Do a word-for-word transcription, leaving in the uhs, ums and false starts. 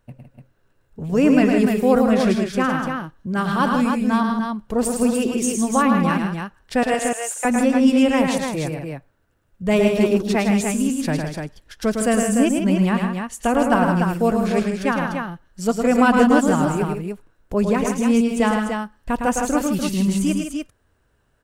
Вимерлі форми життя нагадують нам про своє існування через скам'янілі рештки. Деякі учені свідчать, що це зникнення стародавніх форм життя, зокрема динозаврів, пояснюється катастрофічним зіткненням